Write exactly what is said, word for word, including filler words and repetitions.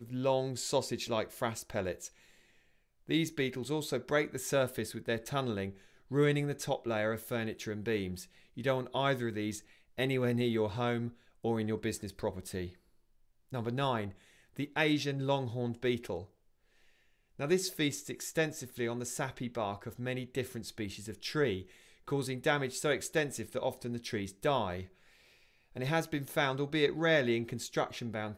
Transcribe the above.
with long sausage-like frass pellets. These beetles also break the surface with their tunnelling, ruining the top layer of furniture and beams. You don't want either of these anywhere near your home or in your business property. Number nine, the Asian longhorned beetle. Now this feasts extensively on the sappy bark of many different species of tree, causing damage so extensive that often the trees die. And it has been found, albeit rarely in construction bound